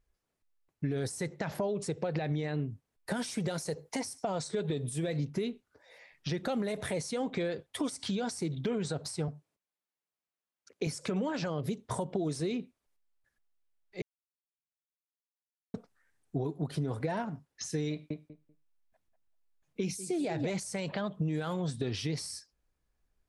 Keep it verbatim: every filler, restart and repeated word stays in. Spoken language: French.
le « c'est ta faute, c'est pas de la mienne ». Quand je suis dans cet espace-là de dualité, j'ai comme l'impression que tout ce qu'il y a, c'est deux options. Et ce que moi, j'ai envie de proposer, ou, ou qui nous regarde, c'est... Et s'il y avait cinquante nuances de Gis?